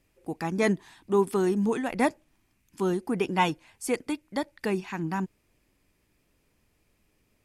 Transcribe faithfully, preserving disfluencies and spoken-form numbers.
của cá nhân đối với mỗi loại đất. Với quy định này, diện tích đất cây hàng năm